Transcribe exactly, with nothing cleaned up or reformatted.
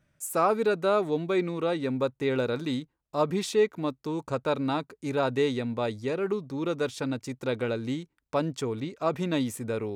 ಸಾವಿರದ ಒಂಬೈನೂರ ಎಂಬತ್ತೇಳರಲ್ಲಿ, ಅಭಿಷೇಕ್ ಮತ್ತು ಖತರ್ನಾಕ್ ಇರಾದೇ ಎಂಬ ಎರಡು ದೂರದರ್ಶನ ಚಿತ್ರಗಳಲ್ಲಿ ಪಂಚೋಲಿ ಅಭಿನಯಿಸಿದರು.